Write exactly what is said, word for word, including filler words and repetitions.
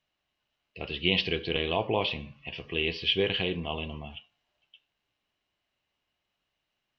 Dat is gjin strukturele oplossing en ferpleatst de swierrichheden allinnich mar.